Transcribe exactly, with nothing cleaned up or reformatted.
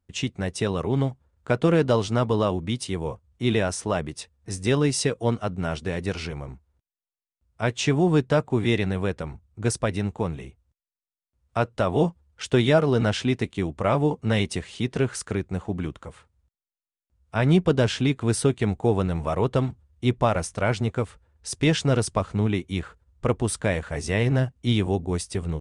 получить на тело руну, которая должна была убить его или ослабить, сделайся он однажды одержимым. Отчего вы так уверены в этом, господин Конлей? От того, что ярлы нашли таки управу на этих хитрых скрытных ублюдков. Они подошли к высоким кованым воротам, и пара стражников спешно распахнули их, пропуская хозяина и его гостя внутрь.